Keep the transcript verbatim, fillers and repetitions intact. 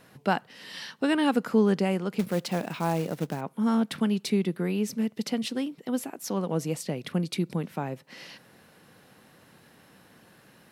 But we're going to have a cooler day, looking for a total high of about oh, twenty-two degrees, potentially. It was that's all it was yesterday, twenty-two point five.